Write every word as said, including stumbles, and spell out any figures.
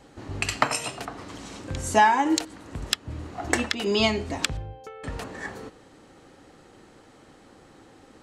sal y pimienta.